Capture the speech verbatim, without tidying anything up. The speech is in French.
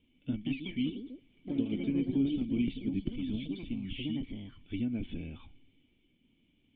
Un biscuit, dans le ténébreux symbolisme des prisons, signifie rien à faire.